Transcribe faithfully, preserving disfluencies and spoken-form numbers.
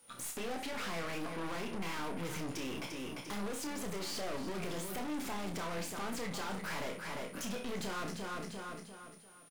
See if you're hiring right now with Indeed. And listeners of this show will get a seventy-five dollars sponsored job credit credit to get your job, job, job, job, job.